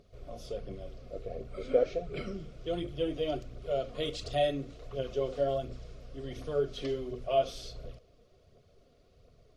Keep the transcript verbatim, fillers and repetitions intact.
I'll second that. Okay, discussion? the, only, the only thing on uh, page ten, uh, Joe Carolyn, you refer to us